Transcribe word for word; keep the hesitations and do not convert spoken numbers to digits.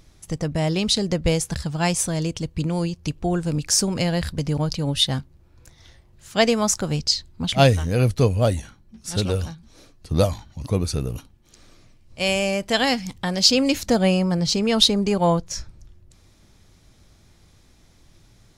את הבעלים של The Best, החברה הישראלית לפינוי, טיפול ומקסום ערך בדירות ירושה. פרדי מוסקוביץ', מה שלומך? היי, ערב טוב, היי. בסדר. תודה, הכל בסדר. תראה, אנשים נפטרים, אנשים יורשים דירות.